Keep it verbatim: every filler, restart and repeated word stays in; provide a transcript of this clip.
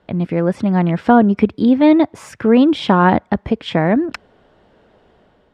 And if you're listening on your phone, you could even screenshot a picture